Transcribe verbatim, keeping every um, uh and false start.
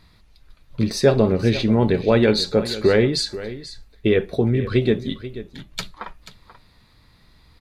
Il sert dans le régiment des Royal Scots Greys et est promu brigadier.